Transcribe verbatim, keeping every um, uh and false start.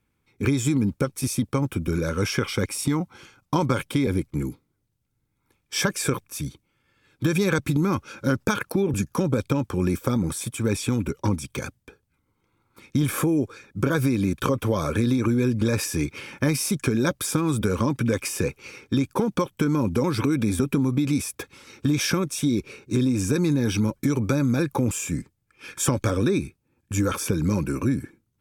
résume une participante de la recherche-action embarquée avec nous. Chaque sortie devient rapidement un parcours du combattant pour les femmes en situation de handicap. Il faut braver les trottoirs et les ruelles glacées, ainsi que l'absence de rampes d'accès, les comportements dangereux des automobilistes, les chantiers et les aménagements urbains mal conçus, sans parler du harcèlement de rue.